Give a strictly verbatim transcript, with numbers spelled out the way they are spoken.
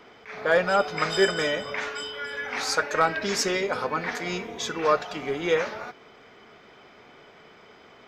बैजनाथ मंदिर में संक्रांति से हवन की शुरुआत की गई है।